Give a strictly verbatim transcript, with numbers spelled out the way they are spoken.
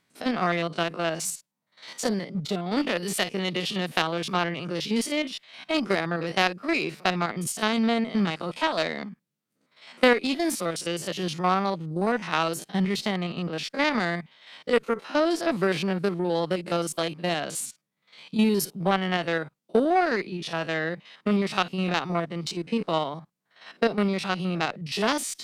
Fun, Ariel Douglas. Some that don't are the second edition of Fowler's Modern English Usage and Grammar Without Grief by Martin Steinman and Michael Keller. There are even sources such as Ronald Wardhau's Understanding English Grammar that propose a version of the rule that goes like this. Use one another or each other when you're talking about more than two people. But when you're talking about just